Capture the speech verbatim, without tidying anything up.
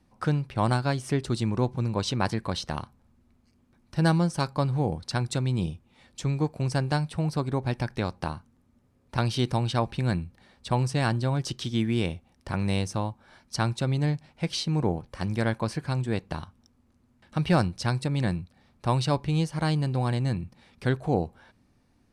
큰 변화가 있을 조짐으로 보는 것이 맞을 것이다. 테나먼 사건 후 장 쩌민이 중국 공산당 총서기로 발탁되었다. 당시 덩샤오핑은 정세 안정을 지키기 위해 당내에서 장 쩌민을 핵심으로 단결할 것을 강조했다. 한편 장 쩌민은 덩샤오핑이 살아있는 동안에는 결코